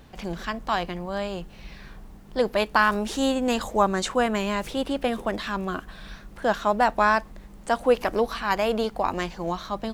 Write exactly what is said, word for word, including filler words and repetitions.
ถึงขั้นต่อยกันเว้ยหรือไปตามพี่ในครัวมาช่วยไหมอะพี่ที่เป็นคนทำอะเผื่อเขาแบบว่าจะคุยกับลูกค้าได้ดีกว่าหมายถึงว่าเขาเป็น